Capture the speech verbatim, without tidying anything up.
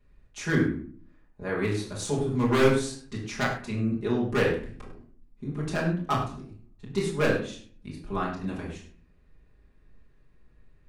True, there is a sort of morose, detracting, ill-bred people who pretend utterly to disrelish these polite innovations.